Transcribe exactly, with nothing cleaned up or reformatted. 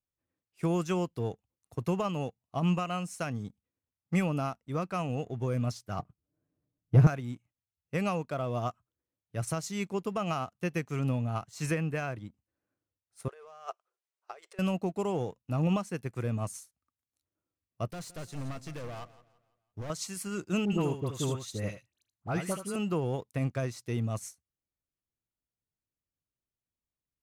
表情と言葉のアンバランスさに妙な違和感を覚えました。やはり笑顔からは優しい言葉が出てくるのが自然であり、それは相手の心を和ませてくれます。私たちの町ではオアシス運動と称して挨拶運動を展開しています。